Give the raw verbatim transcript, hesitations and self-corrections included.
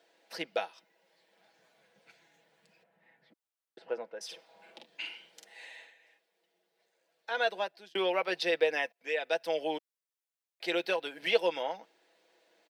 Trip bar. Présentation. À ma droite, toujours Robert J. Bennett, né à Baton Rouge, qui est l'auteur de huit romans